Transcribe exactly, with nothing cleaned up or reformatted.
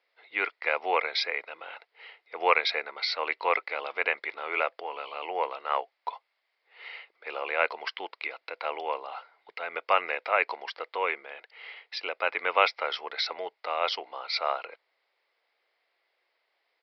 jyrkkää vuoren seinämään, ja vuoren seinämässä oli korkealla vedenpinnan yläpuolella luolan aukko. Meillä oli aikomus tutkia tätä luolaa, mutta emme panneet aikomusta toimeen, sillä päätimme vastaisuudessa muuttaa asumaan saarelle.